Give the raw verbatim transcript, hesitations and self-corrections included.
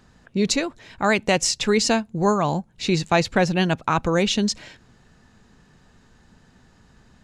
You too? All right, that's Teresa Wuerl. She's Vice President of Operations.